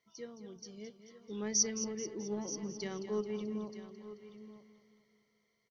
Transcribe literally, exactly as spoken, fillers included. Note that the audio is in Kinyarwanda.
byo mu gihe umaze muri uwo muryango birimo